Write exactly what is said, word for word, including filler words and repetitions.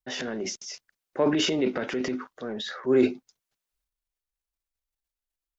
nationalists, publishing the patriotic poems Hooray!